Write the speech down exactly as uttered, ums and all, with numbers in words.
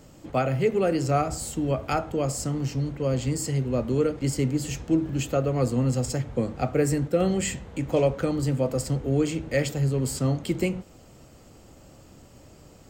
para regularizar sua atuação junto à Agência Reguladora de Serviços Públicos do Estado do Amazonas, a Serpan. Apresentamos e colocamos em votação hoje esta resolução que tem